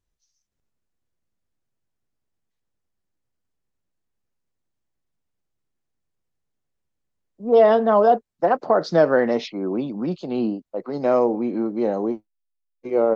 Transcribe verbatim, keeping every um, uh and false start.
Yeah, no, that that part's never an issue. We we can eat. Like we know we we- you know we we are